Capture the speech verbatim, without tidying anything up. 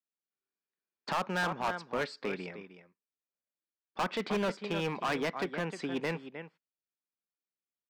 Tottenham Hotspur Stadium. Pochettino's team are yet to concede in